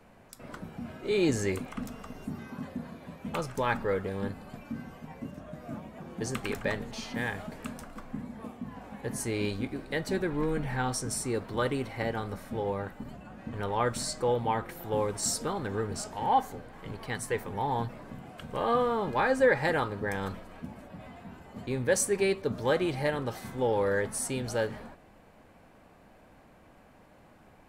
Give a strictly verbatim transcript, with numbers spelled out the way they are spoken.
Easy. How's Blackrow doing? Visit the abandoned shack. Let's see. You, you enter the ruined house and see a bloodied head on the floor and a large skull-marked floor. The smell in the room is awful, and you can't stay for long. Well, why is there a head on the ground? You investigate the bloodied head on the floor. It seems that